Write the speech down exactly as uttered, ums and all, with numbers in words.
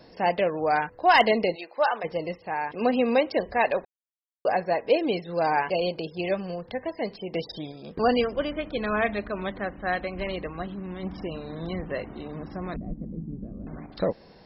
sadarwa ko a dandali ko a majalisa muhimmancin kada a zaɓe mai zuwa ga yadda hiranmu ta kasance da shi. Wani yunkuri kake na wayar da kan matasa dangane da muhimmancin yin zaɓe musamman da aka ɗage zaɓen?